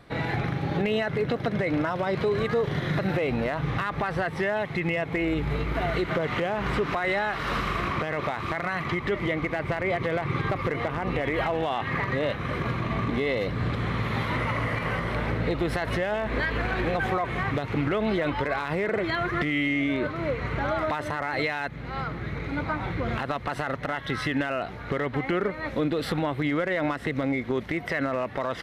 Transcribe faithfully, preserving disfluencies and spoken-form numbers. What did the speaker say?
Niat itu penting, nawa itu itu penting ya. Apa saja diniati ibadah supaya barokah, karena hidup yang kita cari adalah keberkahan dari Allah. Yeah. Yeah. Itu saja ngevlog Mbah Gemblung yang berakhir di pasar rakyat atau pasar tradisional Borobudur. Untuk semua viewer yang masih mengikuti channel Poros